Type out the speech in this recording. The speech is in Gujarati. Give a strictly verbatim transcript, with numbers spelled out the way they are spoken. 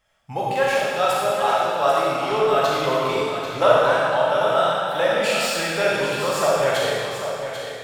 મુખ્ય શંકાસ્પદ આતંકવાદી neo Nazi ટોળકી blood and ઓનરના Flemish splinter જૂથનો સભ્ય છે.